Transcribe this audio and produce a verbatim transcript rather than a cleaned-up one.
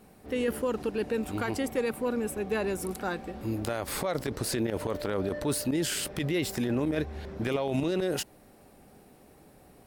Eforturile pentru ca aceste reforme să dea rezultate. Da, foarte puține eforturi au depus, nici pe degetele numeri de la o mână.